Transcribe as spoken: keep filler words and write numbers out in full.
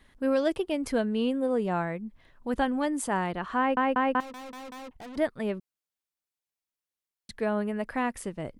We were looking into a mean little yard, with on one side a high, high, high evidently of growing in the cracks of it.